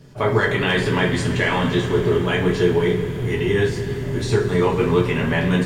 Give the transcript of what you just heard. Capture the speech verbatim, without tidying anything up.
I recognize there might be some challenges with the language the way it is. We certainly open looking at amendments.